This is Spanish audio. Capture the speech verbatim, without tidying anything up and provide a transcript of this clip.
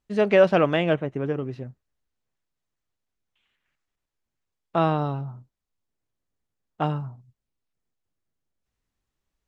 posición quedó Salomé en el Festival de Eurovisión? Ah, ah.